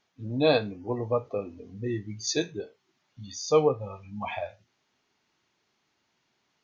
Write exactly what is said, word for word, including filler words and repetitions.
Nnan bu lbaṭel ma ibges-d, yessawaḍ ɣer lmuḥal.